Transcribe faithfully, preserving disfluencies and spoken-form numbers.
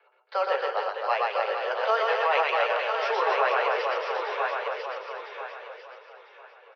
Todella vaikeita ja toinen vaikeita, suuri vaikeus.